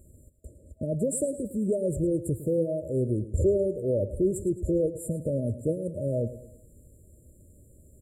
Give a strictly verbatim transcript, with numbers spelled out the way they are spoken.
Now, just like if you guys were to fill out a report or a police report, something like that, uh,